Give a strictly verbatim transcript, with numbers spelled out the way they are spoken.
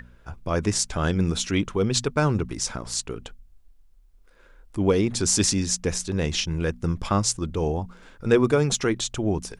by this time in the street where Mister Bounderby's house stood. The way to Cissy's destination led them past the door, and they were going straight towards it.